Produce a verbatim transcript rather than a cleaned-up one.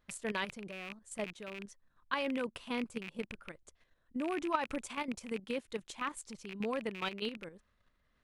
Mister Nightingale, said Jones, I am no canting hypocrite, nor do I pretend to the gift of chastity more than my neighbours.